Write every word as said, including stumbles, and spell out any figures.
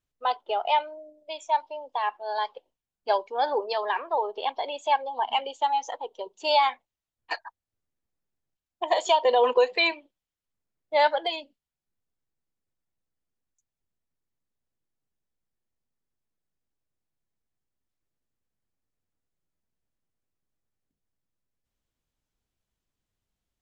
Mà kiểu em đi xem phim rạp là ki- kiểu chúng nó rủ nhiều lắm rồi thì em sẽ đi xem, nhưng mà em đi xem em sẽ phải kiểu che, em sẽ che từ đầu đến cuối phim nhưng em vẫn đi.